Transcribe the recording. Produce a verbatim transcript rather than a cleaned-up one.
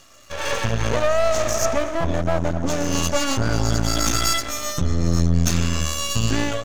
Es que no me daba cuenta.